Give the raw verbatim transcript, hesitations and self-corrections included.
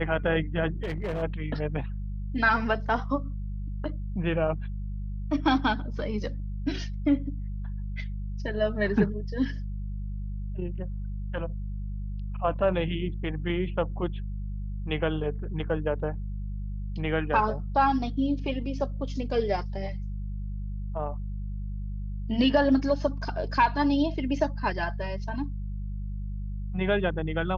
देखा था एक ट्री में। नाम बताओ। जिराफ। सही जवाब। चलो मेरे से पूछो। ठीक है चलो। खाता नहीं फिर भी सब कुछ निकल लेते निकल जाता है निकल जाता है खाता नहीं फिर भी सब कुछ निकल जाता है। हाँ निगल मतलब सब खा, खाता नहीं है फिर भी सब खा जाता है, ऐसा ना? निकल जाता है, निकलना